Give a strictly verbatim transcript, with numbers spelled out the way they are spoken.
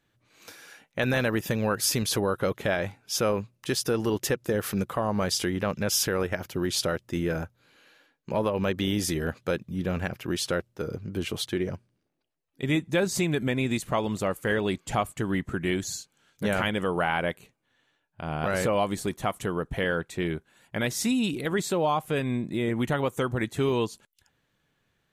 And then everything works seems to work okay. So just a little tip there from the Carlmeister. You don't necessarily have to restart the, uh, although it might be easier, but you don't have to restart the Visual Studio. It, it does seem that many of these problems are fairly tough to reproduce. They're yeah. kind of erratic. Uh, right. So obviously tough to repair too. And I see every so often, you know, we talk about third-party tools.